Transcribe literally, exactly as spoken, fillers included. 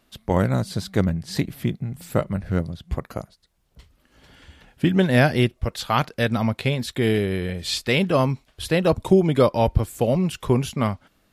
Spoiler, så skal man se filmen, før man hører vores podcast. Filmen er et portræt af den amerikanske stand-up, stand-up komiker og performancekunstner